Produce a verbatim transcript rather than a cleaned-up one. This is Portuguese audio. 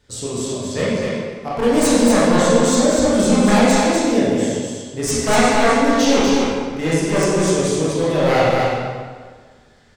Soluções. A premissa diz que as soluções produzem mais conhecimentos. Nesse caso, é argumentativo, desde que as soluções foram modeladas